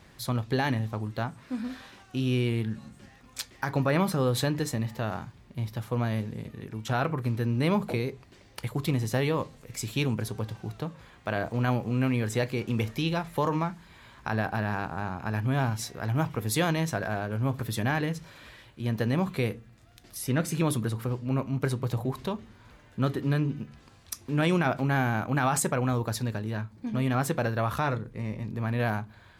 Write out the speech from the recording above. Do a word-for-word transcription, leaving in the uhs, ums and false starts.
son los planes de facultad. Uh-huh. Y acompañamos a los docentes en esta, en esta forma de, de, de luchar, porque entendemos que es justo y necesario exigir un presupuesto justo para una, una universidad que investiga, forma a, la, a, la, a, las, nuevas, a las nuevas profesiones, a, a los nuevos profesionales, y entendemos que si no exigimos un presupuesto, un, un presupuesto justo, no, te, no, no hay una, una, una base para una educación de calidad. Uh-huh. No hay una base para trabajar eh, de manera